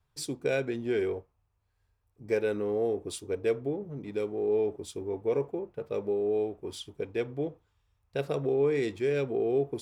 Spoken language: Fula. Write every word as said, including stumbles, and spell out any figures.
sukaɓe joyo gadanowo ko suka debbo, ɗiɗaɓowo ko suka gorko, tataɓowo ko suka debbo, tataɓowo e joyaɓowo ko